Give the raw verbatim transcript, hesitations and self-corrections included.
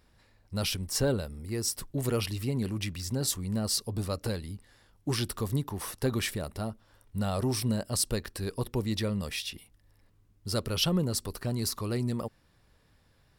Naszym celem jest uwrażliwienie ludzi biznesu i nas, obywateli, użytkowników tego świata, na różne aspekty odpowiedzialności. Zapraszamy na spotkanie z kolejnym